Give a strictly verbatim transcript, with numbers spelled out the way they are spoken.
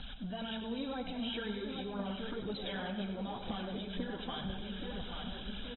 Then I believe I can hear you. You are on a fruitless errand and will not find what you fear to find.